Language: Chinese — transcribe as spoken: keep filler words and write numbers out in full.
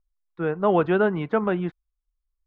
对，那我觉得你这么一